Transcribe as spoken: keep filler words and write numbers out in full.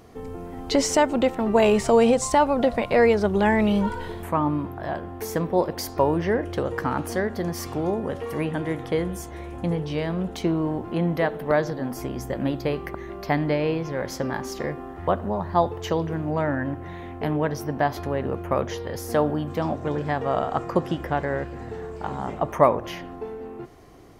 Just several different ways, so it hits several different areas of learning. From a simple exposure to a concert in a school with three hundred kids in a gym to in-depth residencies that may take ten days or a semester. What will help children learn and what is the best way to approach this? So we don't really have a, a cookie cutter uh, approach.